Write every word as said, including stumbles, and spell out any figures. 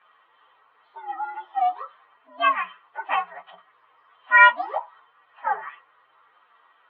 Şimdi bunu şöyle yana bu tarafa bakın. Sağ değil, sol var.